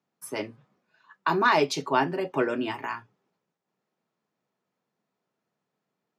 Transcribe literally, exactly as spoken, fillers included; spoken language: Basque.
zen, ama etxeko andre poloniarra.